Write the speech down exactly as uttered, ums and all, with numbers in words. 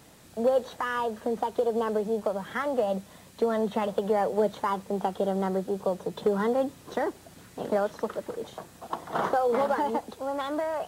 which five consecutive numbers equal to one hundred. Do you want to try to figure out which five consecutive numbers equal to two hundred? Sure. Here, let's flip the page. So, hold on. Remember,